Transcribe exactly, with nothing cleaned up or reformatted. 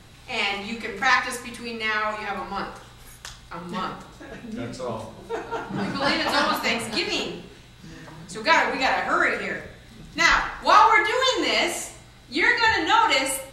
And you can practice between now, you have a month. A month. That's all. I believe it's almost Thanksgiving. So we gotta, we gotta hurry here. Now, while we're doing this, you're gonna notice